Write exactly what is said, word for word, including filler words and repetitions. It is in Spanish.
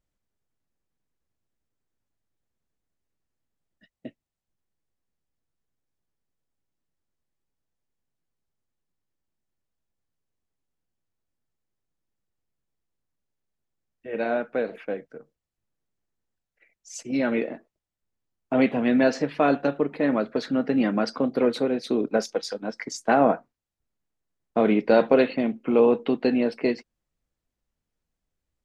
Era perfecto. Sí, a mí, a mí también me hace falta porque además pues uno tenía más control sobre su, las personas que estaban. Ahorita, por ejemplo, tú tenías que